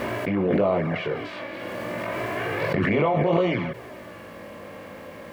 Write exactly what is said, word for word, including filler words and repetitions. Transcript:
you will die in your sins. If you don't believe